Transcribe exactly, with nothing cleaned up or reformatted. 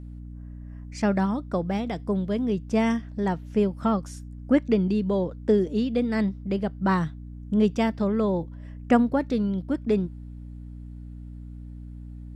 Sau đó, cậu bé đã cùng với người cha là Phil Cox quyết định đi bộ từ Ý đến Anh để gặp bà. Người cha thổ lộ, trong quá trình quyết định